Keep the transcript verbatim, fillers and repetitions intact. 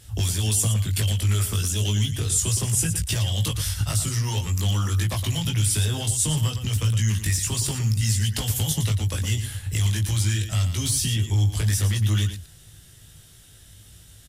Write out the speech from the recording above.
au zéro cinq quarante-neuf zéro huit soixante-sept quarante. À ce jour, dans le département des Deux-Sèvres, cent vingt-neuf adultes et soixante-dix-huit enfants sont accompagnés et ont déposé un dossier auprès des services de l'État.